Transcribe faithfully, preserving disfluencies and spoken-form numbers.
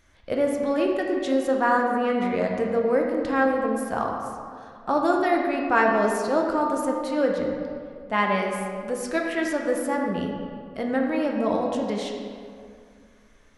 It is believed that the Jews of Alexandria did the work entirely themselves, although their Greek Bible is still called the Septuagint, that is, the scriptures of the seventy, in memory of the old tradition.